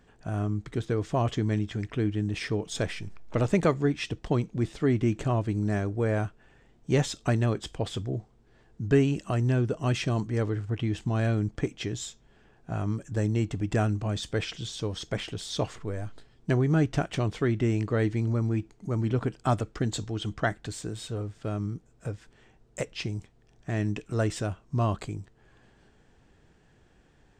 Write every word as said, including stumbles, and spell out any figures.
um, because there were far too many to include in this short session. But I think I've reached a point with three D carving now where, yes, I know it's possible. B, I know that I shan't be able to produce my own pictures. Um, they need to be done by specialists or specialist software. Now we may touch on three D engraving when we when we look at other principles and practices of, um, of etching and laser marking.